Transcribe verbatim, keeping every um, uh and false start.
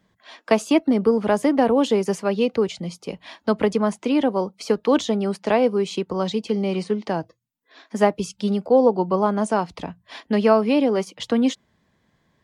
Кассетный был в разы дороже из-за своей точности, но продемонстрировал все тот же неустраивающий положительный результат. Запись к гинекологу была на завтра, но я уверилась, что ничто